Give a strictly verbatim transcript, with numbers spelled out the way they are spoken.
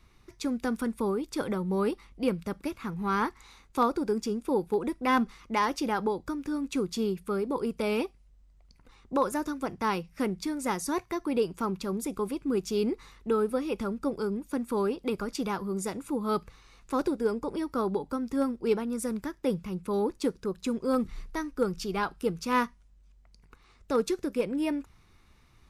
trung tâm phân phối, chợ đầu mối, điểm tập kết hàng hóa. Phó Thủ tướng Chính phủ Vũ Đức Đam đã chỉ đạo Bộ Công Thương chủ trì với Bộ Y tế, Bộ Giao thông Vận tải khẩn trương rà soát các quy định phòng chống dịch covid mười chín đối với hệ thống cung ứng, phân phối để có chỉ đạo hướng dẫn phù hợp. Phó Thủ tướng cũng yêu cầu Bộ Công Thương, Ủy ban nhân dân các tỉnh, thành phố trực thuộc Trung ương tăng cường chỉ đạo, kiểm tra, tổ chức thực hiện nghiêm